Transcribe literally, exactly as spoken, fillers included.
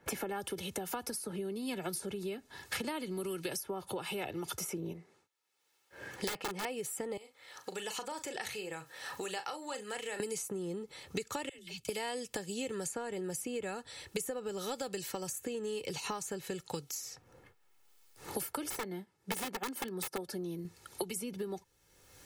الاحتفالات والهتافات الصهيونية العنصرية خلال المرور بأسواق وأحياء المقدسيين. لكن هاي السنة وباللحظات الأخيرة ولأول مرة من سنين بيقرر الاحتلال تغيير مسار المسيرة بسبب الغضب الفلسطيني الحاصل في القدس. وفي كل سنة بيزيد عنف المستوطنين وبيزيد بمق...